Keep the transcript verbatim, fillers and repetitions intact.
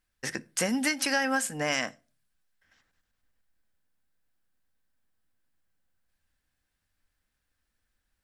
ですけど、全然違いますね。